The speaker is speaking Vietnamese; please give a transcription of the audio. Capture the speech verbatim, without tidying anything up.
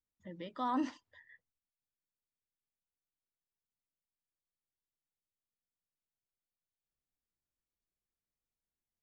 Phải bế con.